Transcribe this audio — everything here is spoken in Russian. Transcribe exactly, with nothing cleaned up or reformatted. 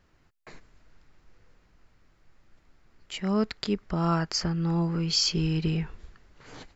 четкий паца новые серии